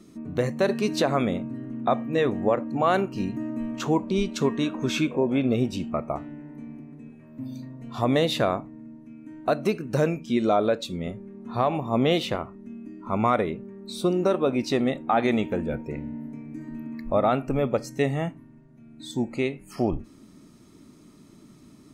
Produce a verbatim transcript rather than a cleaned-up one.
बेहतर की चाह में अपने वर्तमान की छोटी छोटी खुशी को भी नहीं जी पाता। हमेशा अधिक धन की लालच में हम हमेशा हमारे सुंदर बगीचे में आगे निकल जाते हैं और अंत में बचते हैं सूखे फूल।